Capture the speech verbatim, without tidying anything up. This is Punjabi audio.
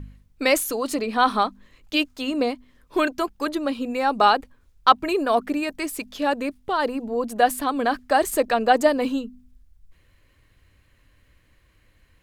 ਮੈਂ ਸੋਚ ਰਿਹਾ ਹਾਂ ਕੀ ਕੀ ਮੈਂ ਹੁਣ ਤੋਂ ਕੁੱਝ ਮਹੀਨਿਆਂ ਬਾਅਦ ਆਪਣੀ ਨੌਕਰੀ ਅਤੇ ਸਿੱਖਿਆ ਦੇ ਭਾਰੀ ਬੋਝ ਦਾ ਸਾਹਮਣਾ ਕਰ ਸਕਾਂਗਾ ਜਾਂ ਨਹੀਂ।